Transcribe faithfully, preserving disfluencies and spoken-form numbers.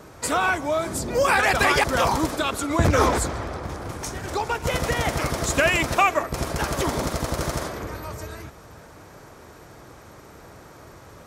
Tie, Woods! ¡Muérete ya! Rooftops and windows! ¡Combatiente! Stay in cover!